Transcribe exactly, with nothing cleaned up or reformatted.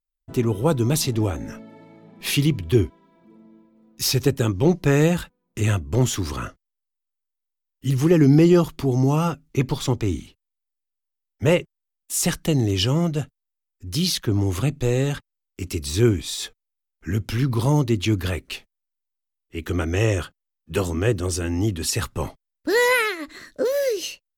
était le roi de Macédoine, Philippe deux. C'était un bon père et un bon souverain. Il voulait le meilleur pour moi et pour son pays. Mais certaines légendes disent que mon vrai père était Zeus, le plus grand des dieux grecs, et que ma mère dormait dans un nid de serpents. Ah, oui.